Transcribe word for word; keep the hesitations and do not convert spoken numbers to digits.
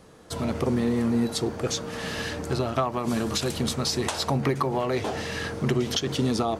Jsme neproměnili nic, soupeř zahrál velmi dobře, tím jsme si zkomplikovali v druhé třetině zápas.